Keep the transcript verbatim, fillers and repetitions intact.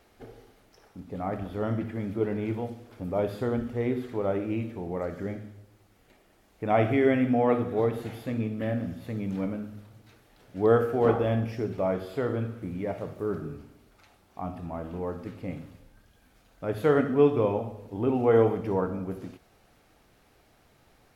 And can I discern between good and evil? Can thy servant taste what I eat or what I drink? Can I hear any more the voice of singing men and singing women? Wherefore then should thy servant be yet a burden unto my Lord the King? Thy servant will go a little way over Jordan with the king.